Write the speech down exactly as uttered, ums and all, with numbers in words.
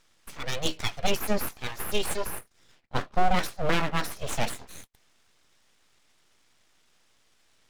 foranistas grises, narcisos, oscuras, largas y sesos.